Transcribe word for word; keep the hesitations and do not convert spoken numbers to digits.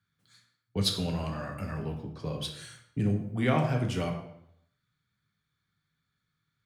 what's going on in our, in our local clubs. You know, we all have a job